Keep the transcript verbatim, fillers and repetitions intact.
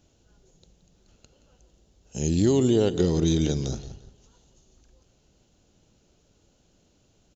юлия гаврилина